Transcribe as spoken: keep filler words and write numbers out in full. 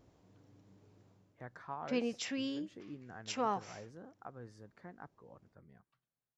Herr Karls, ich wünsche Ihnen eine gute Reise, aber Sie sind kein Abgeordneter mehr.